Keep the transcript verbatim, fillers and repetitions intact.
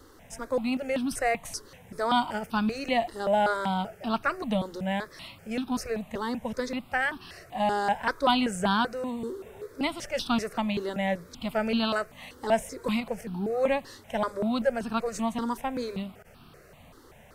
com alguém do mesmo sexo. Então a, a família ela ela está mudando, né? E o conselheiro tutelar é importante ele estar tá, uh, atualizado nessas questões de família, né? Que a família ela, ela se reconfigura, que ela muda, mas que ela continua sendo uma família.